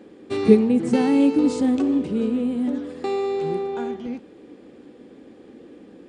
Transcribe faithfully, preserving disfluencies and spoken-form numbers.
ข้างในใจของฉันเพียง